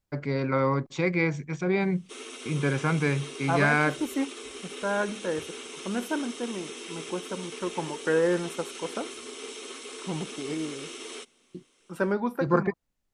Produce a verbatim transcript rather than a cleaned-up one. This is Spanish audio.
que lo cheques. Está bien interesante y A ver, sí, ya, sí, sí, está interesante. Honestamente me, me cuesta mucho como creer en esas cosas, como que, o sea, me gusta ¿y por qué? como